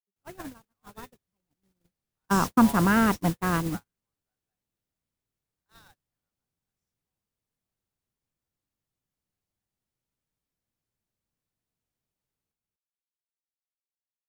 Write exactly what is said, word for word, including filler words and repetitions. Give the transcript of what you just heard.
ก็ยอมรับนะคะว่าเด็กไทยเนี่ยมีอ่าความสามารถเหมือนกัน